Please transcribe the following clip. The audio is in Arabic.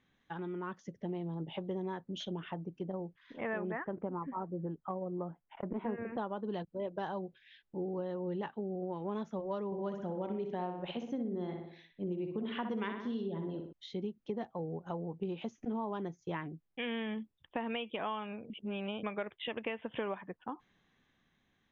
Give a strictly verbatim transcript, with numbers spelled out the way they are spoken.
انا من عكسك تماما، انا بحب ان انا اتمشى مع حد كده و... ايه ده بجد؟ ونستمتع مع بعض بال اه والله بحب ان احنا نستمتع مم. مع بعض بالاجواء بقى و... و... ولا و... وانا اصوره وهو يصورني، فبحس ان ان بيكون حد معاكي يعني شريك كده، او او بيحس ان هو ونس يعني. امم فهماكي اه. يعني ما جربتيش قبل كده سفر لوحدك صح؟